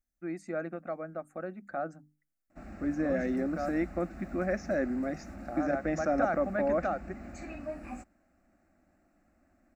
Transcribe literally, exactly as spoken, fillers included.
Tudo isso e olha que eu trabalho ainda fora de casa. Pois é, longe aí eu não casa. sei quanto que tu recebe, mas se tu quiser pensar mas tá, na proposta... Como é que tá?